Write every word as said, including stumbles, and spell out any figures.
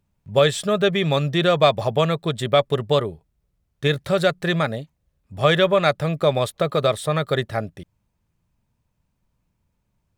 ବୈଷ୍ଣୋଦେବୀ ମନ୍ଦିର ବା ଭବନକୁ ଯିବା ପୂର୍ବରୁ ତୀର୍ଥଯାତ୍ରୀମାନେ ଭୈରବନାଥଙ୍କ ମସ୍ତକ ଦର୍ଶନ କରିଥାନ୍ତି ।